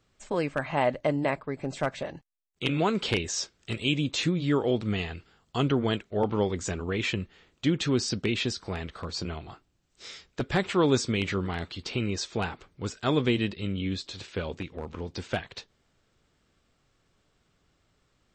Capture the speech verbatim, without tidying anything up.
successfully for head and neck reconstruction. In one case, an eighty-two-year-old man underwent orbital exoneration due to a sebaceous gland carcinoma. The pectoralis major myocutaneous flap was elevated and used to fill the orbital defect.